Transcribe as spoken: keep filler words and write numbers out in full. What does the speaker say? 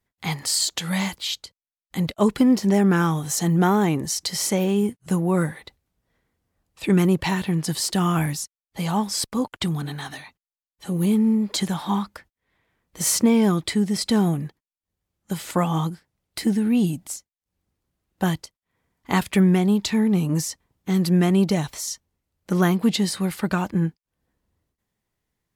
and stretched and opened their mouths and minds to say the word. Through many patterns of stars, they all spoke to one another, the wind to the hawk, the snail to the stone, the frog to the reeds. But after many turnings and many deaths, the languages were forgotten.